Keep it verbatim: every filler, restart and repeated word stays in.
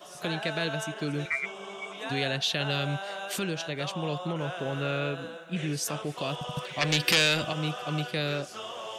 sokkal inkább elveszi tőlünk időjelesen fölösleges, monoton időszakokat, amik, amik, amik